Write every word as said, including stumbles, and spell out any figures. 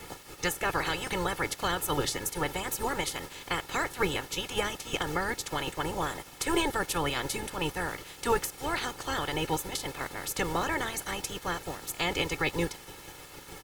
Discover how you can leverage cloud solutions to advance your mission at Part three of G D I T Emerge twenty twenty-one. Tune in virtually on June twenty-third to explore how cloud enables mission partners to modernize I T platforms and integrate new